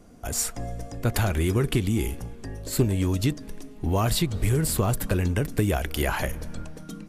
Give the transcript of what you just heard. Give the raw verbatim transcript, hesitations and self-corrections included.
तथा रेवड़ के लिए सुनियोजित वार्षिक भेड़ स्वास्थ्य कैलेंडर तैयार किया है।